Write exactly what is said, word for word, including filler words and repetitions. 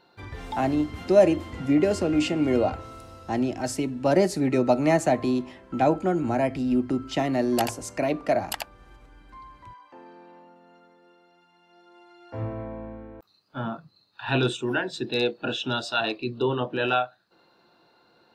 आणि त्वरित video solution मिळवा। आणि असे बरेच व्हिडिओ बघण्यासाठी डाऊटनॉट मराठी यूट्यूब चॅनलला सबस्क्राईब करा। हॅलो स्टुडंट्स, इथे प्रश्न असा आहे की दोन आपल्याला